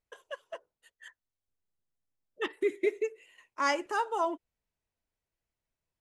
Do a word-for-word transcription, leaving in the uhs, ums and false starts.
Aí tá bom.